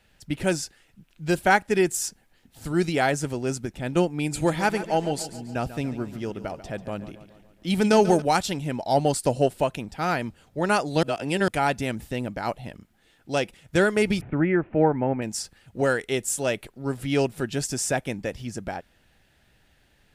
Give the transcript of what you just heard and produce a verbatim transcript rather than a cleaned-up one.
It's because the fact that it's through the eyes of Elizabeth Kendall means we're having almost nothing revealed about Ted Bundy. Even though we're watching him almost the whole fucking time, we're not learning the inner goddamn thing about him. Like, there are maybe three or four moments where it's, like, revealed for just a second that he's a bad...